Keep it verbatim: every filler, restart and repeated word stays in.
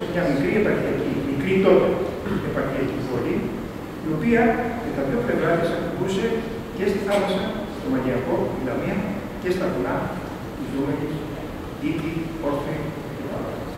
μια μικρή επαρχιακή, μικρή τότε επαρχιακή πόλη, η οποία με τα δύο πλευρά της ακουμπούσε και στη θάλασσα, στο Μαγιακό, η Λαμία, και στα βουνά, τη Δούμενης, Ήττη, Όρθρη.